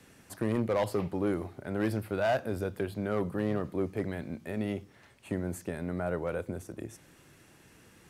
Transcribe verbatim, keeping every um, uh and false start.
green, but also blue. And the reason for that is that there's no green or blue pigment in any human skin, no matter what ethnicities.